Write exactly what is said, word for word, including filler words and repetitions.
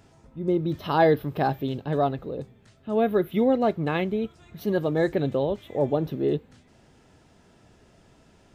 You may be tired from caffeine, ironically. However, if you are like ninety percent of American adults, or want to be,